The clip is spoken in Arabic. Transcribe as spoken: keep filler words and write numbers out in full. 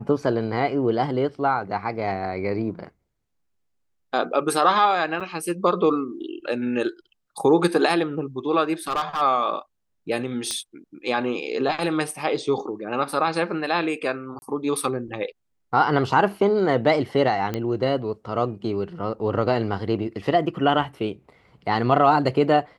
توصل للنهائي والاهلي يطلع، ده حاجه غريبه. بصراحة يعني أنا حسيت برضو ال- إن ال- خروجة الأهلي من البطولة دي بصراحة، يعني مش يعني الأهلي ما يستحقش يخرج. يعني أنا بصراحة شايف إن الأهلي كان المفروض يوصل للنهائي. اه انا مش عارف فين باقي الفرق، يعني الوداد والترجي والر- والرجاء المغربي، الفرق دي كلها راحت فين؟ يعني مره واحده كده